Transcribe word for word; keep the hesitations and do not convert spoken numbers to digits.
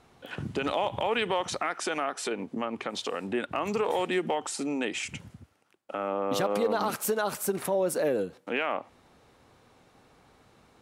Den Audiobox achtzehn achtzehn, man kann steuern. Den andere Audioboxen nicht. Ähm, ich habe hier eine achtzehn achtzehn V S L. Ja.